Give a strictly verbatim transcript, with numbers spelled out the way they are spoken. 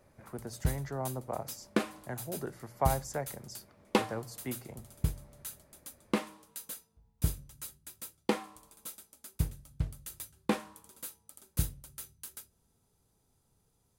with a stranger on the bus and hold it for five seconds without speaking.